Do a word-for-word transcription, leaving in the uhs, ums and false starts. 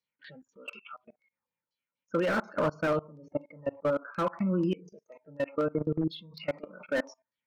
transfer the traffic. So we ask ourselves in the second network, how can we, as a second network in the region, tackle a threat